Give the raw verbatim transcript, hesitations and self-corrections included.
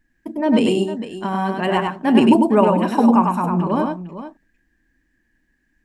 nó bị ờ, gọi là nó bị bút rồi, nó không còn phòng nữa.